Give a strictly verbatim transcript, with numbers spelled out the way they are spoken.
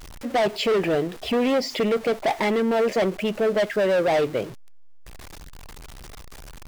by children curious to look at the animals and people that were arriving.